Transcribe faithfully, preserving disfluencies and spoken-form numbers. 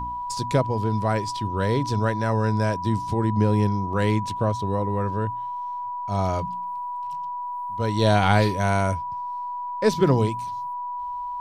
a couple of invites to raids, and right now we're in that do forty million raids across the world or whatever. Uh, but yeah, I uh, it's been a week.